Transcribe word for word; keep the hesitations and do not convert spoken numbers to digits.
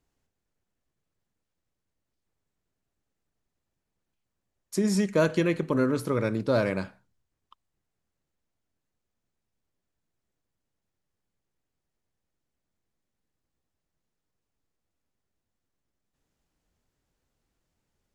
Sí, sí, sí, cada quien hay que poner nuestro granito de arena.